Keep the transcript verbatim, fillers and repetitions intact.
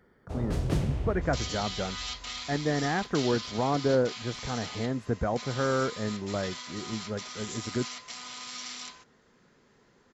clean, but it got the job done. And then afterwards, Ronda just kind of hands the belt to her, and like, it, it, like, it's a good.